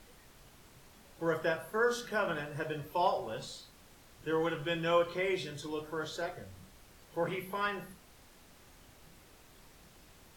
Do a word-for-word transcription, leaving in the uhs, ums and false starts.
For if that first covenant had been faultless, there would have been no occasion to look for a second. For he find,